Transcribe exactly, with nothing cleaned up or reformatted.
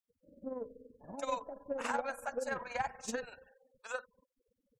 to have a, such a reaction to the